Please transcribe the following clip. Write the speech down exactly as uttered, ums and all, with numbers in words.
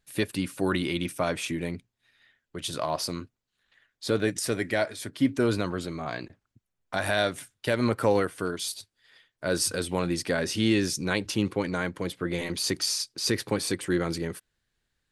fifty, forty, eighty-five shooting, which is awesome. So the so the guy so keep those numbers in mind. I have Kevin McCullough first as as one of these guys. He is nineteen point nine points per game, six six point six rebounds a game,